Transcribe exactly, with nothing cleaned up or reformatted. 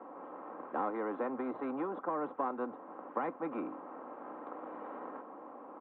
Now here is N B C News correspondent Frank McGee.